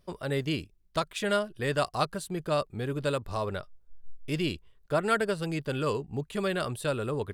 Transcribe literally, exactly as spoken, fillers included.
అనేది తక్షణ లేదా ఆకస్మిక మెరుగుదల భావన, ఇది కర్ణాటక సంగీతంలో ముఖ్యమైన అంశాలలో ఒకటి.